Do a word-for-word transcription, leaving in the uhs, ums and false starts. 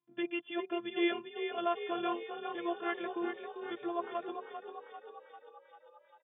తెగించి ఒక విజయం అలాస్కాలో డెమోక్రాట్లకు విప్లవకాలు